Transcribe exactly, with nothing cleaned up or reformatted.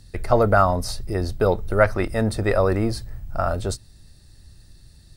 The color balance is built directly into the L E Ds. Uh, just